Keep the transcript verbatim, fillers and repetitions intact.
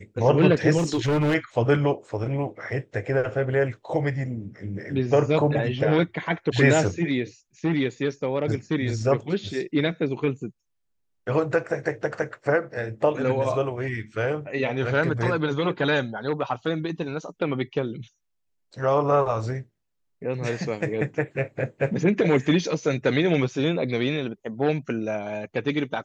بس برضه بقول لك ايه تحس برضه. جون ويك فاضل له فاضل له حته كده، فاهم؟ اللي هي الكوميدي ال- ال- الدارك بالظبط، يعني كوميدي جون بتاع ويك حاجته كلها جيسون. سيريس سيريس يا اسطى، هو راجل سيريس بالظبط. بيخش بس ينفذ وخلصت. هو تك تك تك تك تك، فاهم؟ يعني الطلق اللي بالنسبه هو له ايه، فاهم؟ يعني فاهم، ركب الطلق هنا. بالنسبه له كلام، يعني هو حرفيا بيقتل الناس اكتر ما بيتكلم. لا والله العظيم. يا نهار اسود بجد. بس انت ما قلتليش اصلا، انت مين الممثلين الاجنبيين اللي بتحبهم في الكاتيجوري بتاع